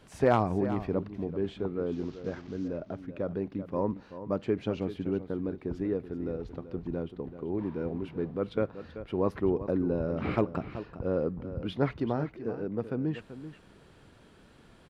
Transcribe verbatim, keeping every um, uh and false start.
ساعة هوني في ربط مباشر لمفتاح من افريكا بانكينغ فهم بعد شوي باش نرجعوا ستوديوهاتنا المركزية في الستارت اب فيلاج. دونك هوني دايوغ مش بعيد برشا باش نواصلوا الحلقة. باش نحكي معاك ما فماش